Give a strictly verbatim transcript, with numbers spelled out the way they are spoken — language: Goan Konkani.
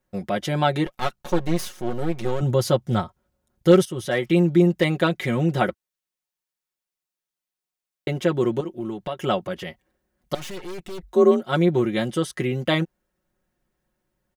सांगपाचें मागीर आख्खो दीस फोनूय घेवन बसप ना. तर सोसायटीन बीन तेंकां खेळूंक धाड तेंच्या बरोबर उलोवपाक लावपाचें. तशें एक एक करून आमी भुरग्यांचो स्क्रीन टायम